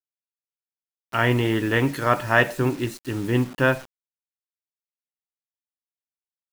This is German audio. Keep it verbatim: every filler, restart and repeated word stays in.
Eine Lenkradheizung ist im Winter